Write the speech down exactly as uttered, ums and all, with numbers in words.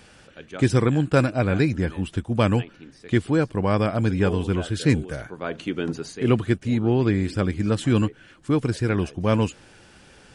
que se remontan a la Ley de Ajuste Cubano, que fue aprobada a mediados de los sesenta. El objetivo de esta legislación fue ofrecer a los cubanos